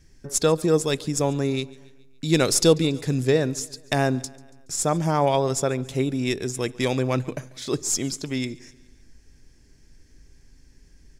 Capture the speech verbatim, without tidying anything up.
It still feels like he's only, you know, still being convinced, and somehow all of a sudden Katie is like the only one who actually seems to be